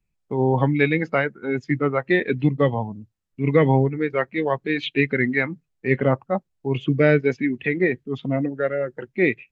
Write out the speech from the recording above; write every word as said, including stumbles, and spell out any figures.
तो हम ले लेंगे शायद अ, सीधा जाके दुर्गा भवन। दुर्गा भवन में जाके वहाँ पे स्टे करेंगे हम एक रात का। और सुबह जैसे ही उठेंगे तो स्नान वगैरह करके